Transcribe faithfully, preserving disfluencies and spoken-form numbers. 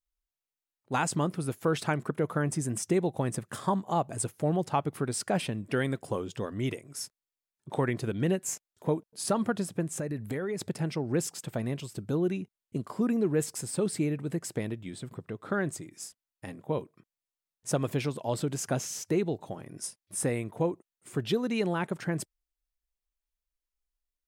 Last month was the first time cryptocurrencies and stablecoins have come up as a formal topic for discussion during the closed-door meetings. According to the minutes, quote, some participants cited various potential risks to financial stability, including the risks associated with expanded use of cryptocurrencies, end quote. Some officials also discussed stablecoins, saying, quote, fragility and lack of transparency